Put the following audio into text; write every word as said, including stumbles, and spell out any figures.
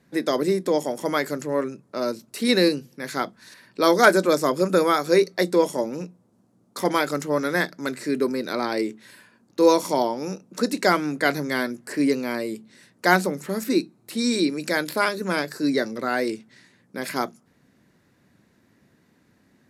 ติดต่อไปที่ตัวของ Command Control เอ่อที่หนึ่งนะครับเราก็อาจจะตรวจสอบเพิ่มเติมว่าเฮ้ยไอตัวของ Command Control นั้นเนี่ยมันคือโดเมนอะไรตัวของพฤติกรรมการทำงานคือยังไงการส่งทราฟฟิกที่มีการสร้างขึ้นมาคืออย่างไรนะครับ